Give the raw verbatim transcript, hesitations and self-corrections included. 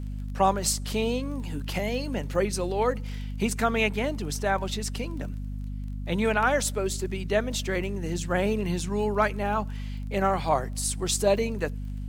promised king who came, and praise the Lord, he's coming again to establish his kingdom. And you and I are supposed to be demonstrating his reign and his rule right now in our hearts. We're studying the